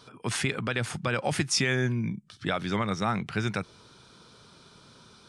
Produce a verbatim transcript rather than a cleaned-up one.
bei der bei der offiziellen, ja, wie soll man das sagen, Präsentation